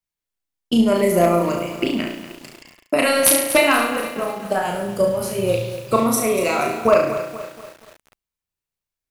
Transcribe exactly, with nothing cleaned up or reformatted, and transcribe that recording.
y no les daba buena espina. Pero desesperados le preguntaron cómo se, cómo se llegaba al pueblo.